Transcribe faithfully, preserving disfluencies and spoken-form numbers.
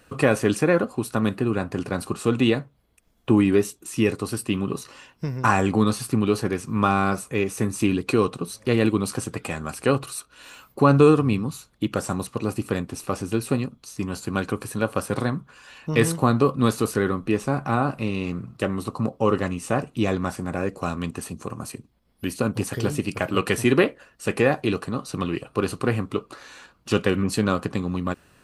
Lo que hace el cerebro, justamente durante el transcurso del día, tú vives ciertos estímulos. Ujú. A algunos estímulos eres más eh, sensible que otros y hay algunos que se te quedan más que otros. Cuando dormimos y pasamos por las diferentes fases del sueño, si no estoy mal, creo que es en la fase R E M, es Ujú. cuando nuestro cerebro empieza a, eh, llamémoslo como organizar y almacenar adecuadamente esa información. ¿Listo? Empieza a Ok, clasificar lo que perfecto. sirve, se queda y lo que no, se me olvida. Por eso, por ejemplo, yo te he mencionado que tengo muy mal